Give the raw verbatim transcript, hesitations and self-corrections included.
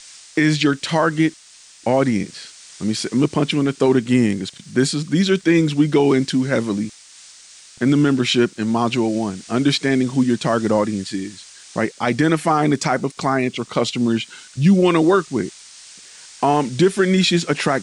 is your target audience? Let me say, I'm gonna punch you in the throat again. This is these are things we go into heavily in the membership in module one. Understanding who your target audience is, right? Identifying the type of clients or customers you want to work with. Um, different niches attract